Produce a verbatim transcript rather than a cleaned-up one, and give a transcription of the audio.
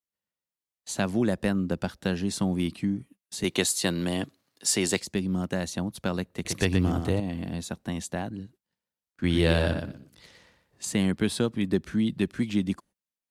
ça vaut la peine de partager son vécu, ses questionnements, ses expérimentations. Tu parlais que tu expérimentais à un certain stade. Puis, euh, euh, c'est un peu ça. Puis depuis, depuis que j'ai découvert